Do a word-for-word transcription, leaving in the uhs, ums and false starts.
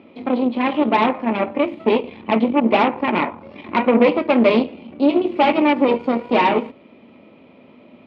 para a gente ajudar o canal a crescer, a divulgar o canal. Aproveita também e me segue nas redes sociais.